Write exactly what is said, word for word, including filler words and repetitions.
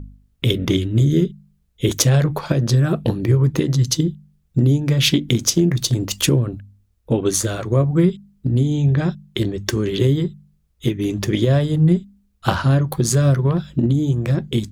ediini ye, ekyarikuhagira omu by'obutegyeki ningashi ekindi kintu kyona, obuzaarwa bwe ninga emiturire ye, ebintu byayine, aharikuzaarwa ninga